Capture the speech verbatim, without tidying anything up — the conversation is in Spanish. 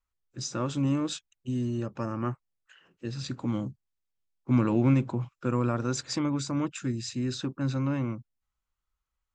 Estados Unidos y a Panamá. Es así como, como lo único, pero la verdad es que sí me gusta mucho y sí estoy pensando en,